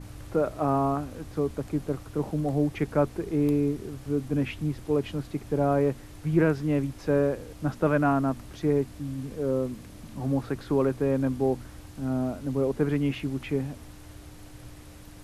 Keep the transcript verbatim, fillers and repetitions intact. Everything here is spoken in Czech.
a co taky trochu mohou čekat i v dnešní společnosti, která je výrazně více nastavená na přijetí eh, homosexuality nebo, eh, nebo je otevřenější vůči